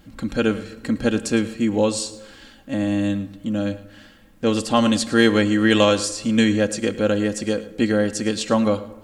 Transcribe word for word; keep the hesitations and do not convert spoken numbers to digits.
competitive competitive he was. And, you know, there was a time in his career where he realised he knew he had to get better, he had to get bigger, he had to get stronger.